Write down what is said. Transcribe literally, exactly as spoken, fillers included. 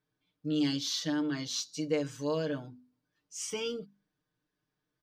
Minhas chamas te devoram sem